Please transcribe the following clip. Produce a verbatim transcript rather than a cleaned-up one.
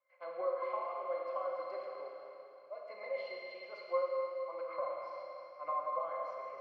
and work harder when times are difficult, that diminishes Jesus' work on the cross and our reliance in his